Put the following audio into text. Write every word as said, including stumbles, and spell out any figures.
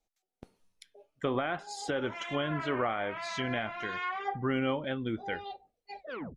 The last set of twins arrived soon after, Bruno and Luther.